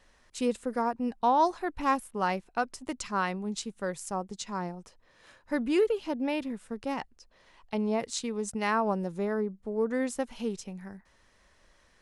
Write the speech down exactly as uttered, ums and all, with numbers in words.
She had forgotten all her past life up to the time when she first saw the child. Her beauty had made her forget, and yet she was now on the very borders of hating her.